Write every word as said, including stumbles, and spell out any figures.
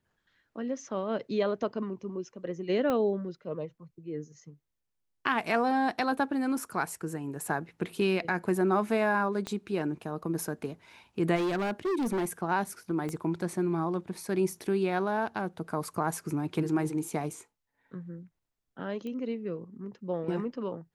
Olha só, e ela toca muito música brasileira ou música mais portuguesa, assim? Ah, ela, ela tá aprendendo os clássicos ainda, sabe? Porque a coisa nova é a aula de piano que ela começou a ter. E daí ela aprende os mais clássicos e tudo mais. E como tá sendo uma aula, a professora instrui ela a tocar os clássicos, não é? Aqueles mais iniciais. Uhum. Ai, que incrível. Muito bom, é É. muito bom.